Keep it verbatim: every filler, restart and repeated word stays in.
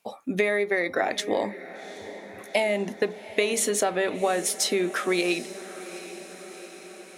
very, very gradual. And the basis of it was to create